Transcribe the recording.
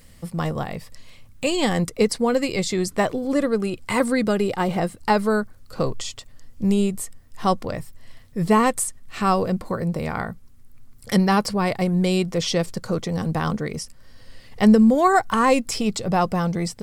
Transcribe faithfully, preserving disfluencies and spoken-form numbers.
of my life. And it's one of the issues that literally everybody I have ever coached needs help with. That's how important they are. And that's why I made the shift to coaching on boundaries. And the more I teach about boundaries,